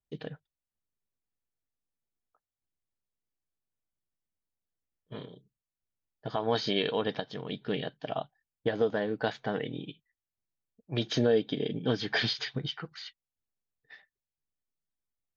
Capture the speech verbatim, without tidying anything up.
出たよ。うん。だからもし俺たちも行くんやったら、宿代浮かすために、道の駅で野宿してもいいかもし